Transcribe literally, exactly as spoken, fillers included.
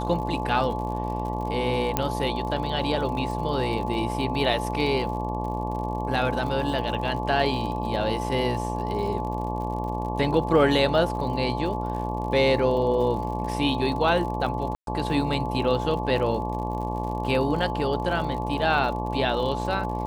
complicado. Eh, no sé, yo también haría lo mismo de, de decir, mira, es que la verdad me duele la garganta y, y a veces eh, tengo problemas con ello, pero sí, yo igual tampoco es que soy un mentiroso, pero que una que otra mentira piadosa